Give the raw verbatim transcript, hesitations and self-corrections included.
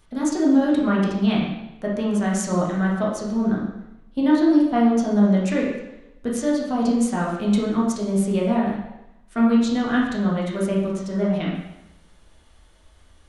And as to the mode of my getting in, the things I saw and my thoughts upon them, he not only failed to learn the truth, but certified himself into an obstinacy of error, from which no after-knowledge was able to deliver him.